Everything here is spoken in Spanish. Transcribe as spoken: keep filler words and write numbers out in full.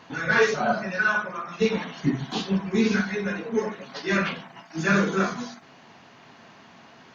La gracia generada por la pandemia, concluir la agenda de corto, mediano y largo plazo,